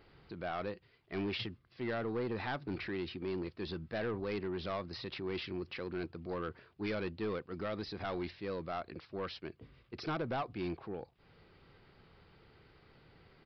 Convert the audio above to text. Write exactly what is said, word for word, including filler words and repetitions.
about it, and we should figure out a way to have them treated humanely. If there's a better way to resolve the situation with children at the border, we ought to do it, regardless of how we feel about enforcement. It's not about being cruel.